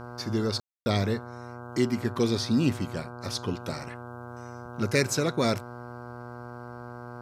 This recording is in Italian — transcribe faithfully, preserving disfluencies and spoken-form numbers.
si deve ascoltare e di che cosa significa ascoltare. La terza e la quarta